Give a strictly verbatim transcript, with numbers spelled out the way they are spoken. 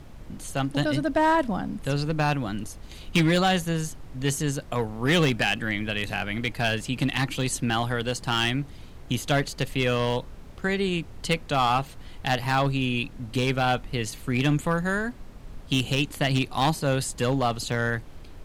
something. Those are the bad ones. Those are the bad ones. He realizes this is a really bad dream that he's having because he can actually smell her this time. He starts to feel pretty ticked off at how he gave up his freedom for her. He hates that he also still loves her.